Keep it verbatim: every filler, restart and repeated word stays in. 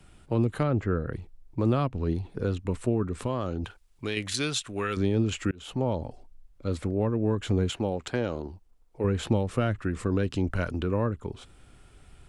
On the contrary, monopoly, as before defined, may exist where the industry is small, as the waterworks in a small town, or a small factory for making patented articles.